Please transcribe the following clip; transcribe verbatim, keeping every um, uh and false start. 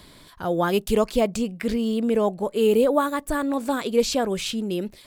wa gĩkĩro kĩa degree mĩrongo ĩrĩ wa gatano thaa igĩrĩ cia rũcinĩ